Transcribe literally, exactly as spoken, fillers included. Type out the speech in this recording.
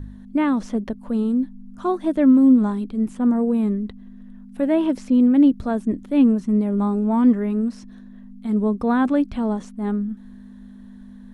"Now," said the Queen, "call hither Moonlight and Summer Wind, for they have seen many pleasant things in their long wanderings, and will gladly tell us them."